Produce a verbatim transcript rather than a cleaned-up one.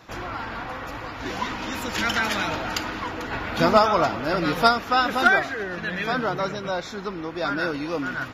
一次全翻过来了。全翻过来，没问题。翻翻翻转，翻转到现在是这么多遍，没有一个。